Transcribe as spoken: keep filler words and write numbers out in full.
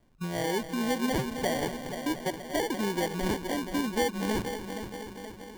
No, you would not say. You said you would not, and you would not.